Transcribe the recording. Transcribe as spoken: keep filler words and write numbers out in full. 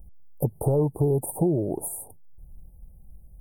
appropriate force.